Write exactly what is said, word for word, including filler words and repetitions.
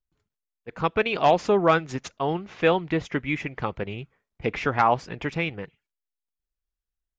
The company also runs its own film distribution company, Picture House Entertainment.